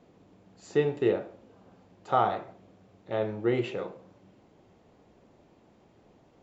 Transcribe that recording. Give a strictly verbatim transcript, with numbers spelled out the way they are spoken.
Cynthia Tai and Rachelle